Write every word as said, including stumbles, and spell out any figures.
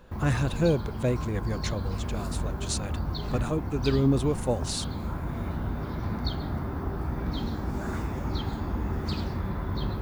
I had heard but vaguely of your troubles, Giles Fletcher said, but hoped that the rumours were false.